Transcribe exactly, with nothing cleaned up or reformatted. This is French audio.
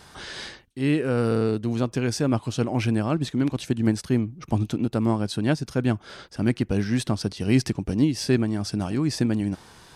et euh, de vous intéresser à Mark Russell en général, puisque même quand il fait du mainstream, je pense not- notamment à Red Sonja, c'est très bien. C'est un mec qui n'est pas juste un satiriste et compagnie, il sait manier un scénario, il sait manier une...